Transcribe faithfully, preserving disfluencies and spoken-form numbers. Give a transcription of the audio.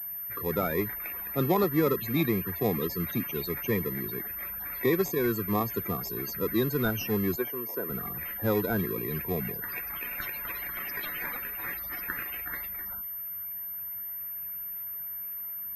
Kodály, and one of Europe's leading performers and teachers of chamber music, gave a series of master classes at the International Musicians Seminar held annually in Cornwall.